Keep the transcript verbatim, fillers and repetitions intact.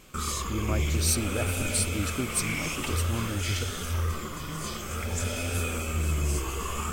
You might just see reference to these groups and you might be just wondering,